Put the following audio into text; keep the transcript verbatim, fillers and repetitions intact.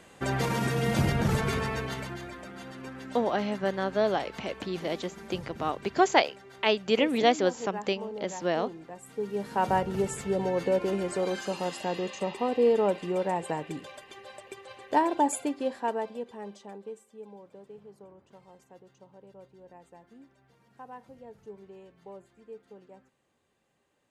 Oh, I have another like pet peeve that I just think about because like I didn't realize it was something as well. دسته خبری سی مرداد هزار و چهارصد و چهار رادیو رضوی در بسته خبری پنجشنبه سی مرداد هزار و چهارصد و چهار رادیو رضوی خبرهایی از جمله بازدید تولید